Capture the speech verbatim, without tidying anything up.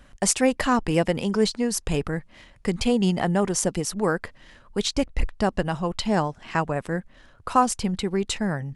a stray copy of an English newspaper containing a notice of his work, which Dick picked up in a hotel, however, caused him to return.